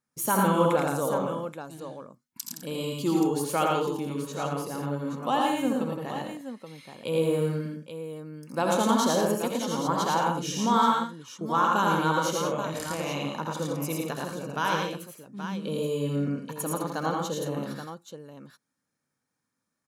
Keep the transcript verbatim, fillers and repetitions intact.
ניסה מאוד לעזור לו. כי הוא סטראגל, כאילו סטראגל סיימו אלכוהוליזם, כל מיני כאלה. ואבא שלו אמר שהיה איזה קטע שממש אהב לשמוע, הוא ראה פעם עם אבא שלו, איך אבא שלו מוציא מתחת לבית, עצמות קטנות של